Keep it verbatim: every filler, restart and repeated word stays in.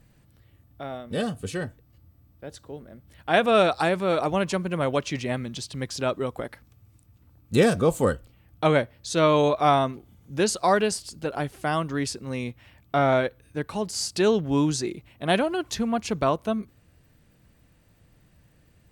Um, yeah, for sure. That's cool, man. I have a, I have a, I want to jump into my What You Jammin' just to mix it up real quick. Yeah, go for it. Okay, so um, this artist that I found recently, uh, they're called Still Woozy, and I don't know too much about them.